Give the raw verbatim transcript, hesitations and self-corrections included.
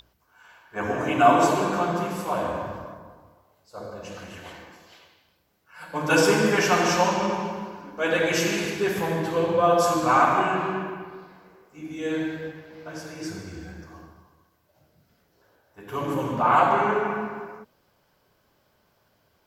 Wer hoch hinaus will, kann tief fallen, sagt ein Sprichwort. Und da sind wir schon schon bei der Geschichte vom Turmbau zu Babel, die wir als Leser gehört haben. Der Turm von Babel